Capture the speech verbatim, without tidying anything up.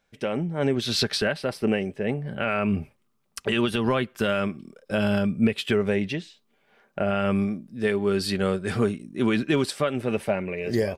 done, and it was a success. That's the main thing. Um, it was a right um, um, mixture of ages. Um, there was, you know, there were, it was it was fun for the family as yeah. well.